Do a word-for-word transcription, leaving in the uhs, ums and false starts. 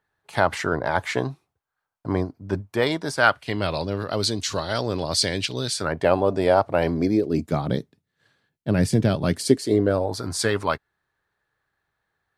capture an action. I mean, the day this app came out, I'll never, I was in trial in Los Angeles and I downloaded the app and I immediately got it. And I sent out like six emails and saved like